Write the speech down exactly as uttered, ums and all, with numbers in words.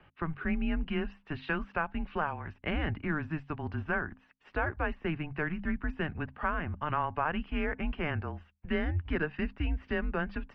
From premium gifts to show-stopping flowers and irresistible desserts, start by saving thirty-three percent with Prime on all body care and candles. Then get a fifteen-stem bunch of